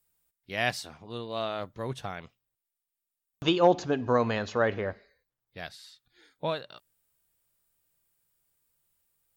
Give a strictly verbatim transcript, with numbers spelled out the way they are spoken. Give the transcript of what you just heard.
Yes, a little uh, bro time. The ultimate bromance right here. Yes. Well,